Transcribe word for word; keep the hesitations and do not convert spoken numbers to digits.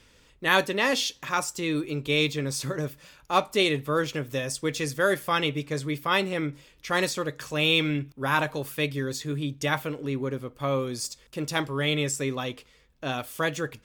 Now, Dinesh has to engage in a sort of updated version of this, which is very funny because we find him trying to sort of claim radical figures who he definitely would have opposed contemporaneously, like uh, Frederick